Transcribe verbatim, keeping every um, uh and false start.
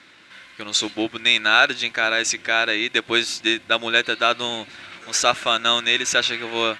Eu não sou bobo nem nada de encarar esse cara aí. Depois de, da mulher ter dado um, um safanão nele, você acha que eu vou